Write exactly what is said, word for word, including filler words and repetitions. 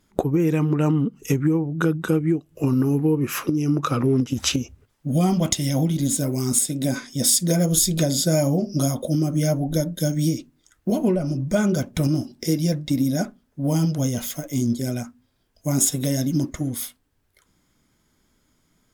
kubeera mulamu ebyobugagga byo onooba obifunyeemu kalungi ki? Wambwa teyawuliriza Wansiga, yasigala busigazaawo ng'akuuma bya bugagga bye. Wabula mu bbanga ttono eryaddirira Wambwa yafa enjala. Wansiga yali mutuufu.